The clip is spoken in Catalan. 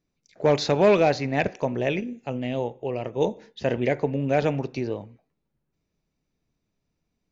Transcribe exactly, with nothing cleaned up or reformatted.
Qualsevol gas inert com l'heli, el neó o l'argó servirà com un gas amortidor.